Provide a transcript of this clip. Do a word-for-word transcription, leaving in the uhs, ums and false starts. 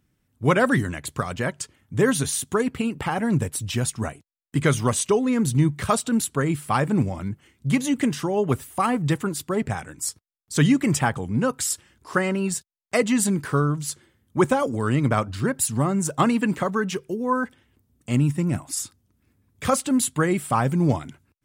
Whatever your next project, there's a spray paint pattern that's just right. Because Rust-Oleum's new Custom Spray five in one gives you control with five different spray patterns. So you can tackle nooks, crannies, edges, and curves without worrying about drips, runs, uneven coverage, or anything else. Custom Spray five in one.